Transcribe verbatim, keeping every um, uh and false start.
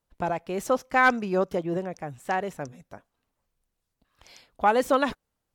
para que esos cambios te ayuden a alcanzar esa meta. ¿Cuáles son las